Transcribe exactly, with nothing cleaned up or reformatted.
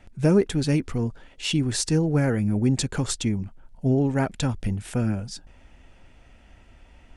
Though it was April, she was still wearing a winter costume, all wrapped up in furs.